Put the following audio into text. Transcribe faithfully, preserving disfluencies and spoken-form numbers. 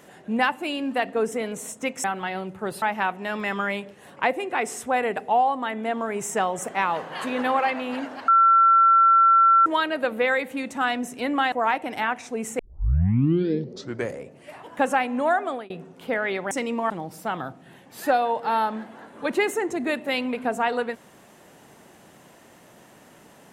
Nothing that goes in sticks on my own person. I have no memory. I think I sweated all my memory cells out. Do you know what I mean? One of the very few times in my life where I can actually say today, because I normally carry around anymore in the summer. So, um, which isn't a good thing because I live in